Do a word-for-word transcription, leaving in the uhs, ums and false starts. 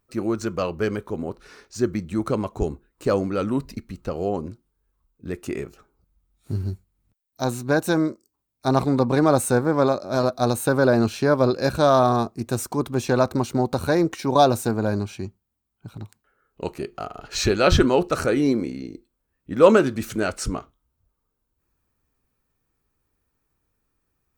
תראו את זה בהרבה מקומות, זה בדיוק המקום, כי האומללות היא פתרון לכאב. אז בעצם אנחנו מדברים על הסבל, על, על, על הסבל האנושי, אבל איך ההתעסקות בשאלת משמעות החיים קשורה לסבל האנושי? איך אנחנו? אוקיי, השאלה של מהות החיים היא, היא לא עומדת בפני עצמה.